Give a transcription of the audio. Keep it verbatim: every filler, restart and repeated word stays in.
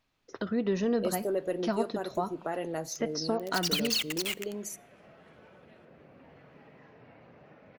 Rue de Genebret, quarante-trois, sept cents à Brive.